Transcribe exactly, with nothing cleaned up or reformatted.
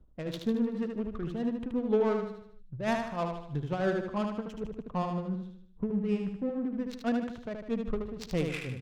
as soon as it was presented to the Lords, that House desired a conference with the Commons, whom they informed of its unexpected protestation.